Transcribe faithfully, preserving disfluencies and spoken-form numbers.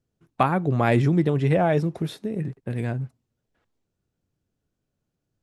pago mais de um milhão de reais no curso dele, tá ligado?